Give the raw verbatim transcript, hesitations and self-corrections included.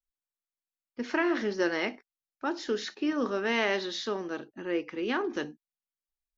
De fraach is dan ek: wat soe Skylge wêze sonder rekreanten?